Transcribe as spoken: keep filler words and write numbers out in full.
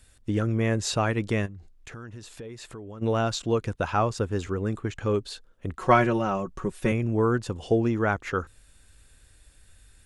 The young man sighed again, turned his face for one last look at the house of his relinquished hopes, and cried aloud profane words of holy rapture.